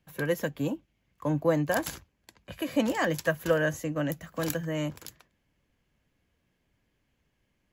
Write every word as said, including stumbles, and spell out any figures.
flores aquí, con cuentas. Es que es genial esta flor así, con estas cuentas de...